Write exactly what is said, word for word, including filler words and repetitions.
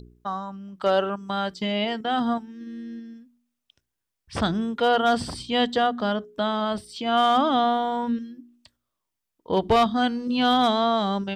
कर्म चेदहम् शङ्करस्य च कर्ता स्याम् उपहन्यामि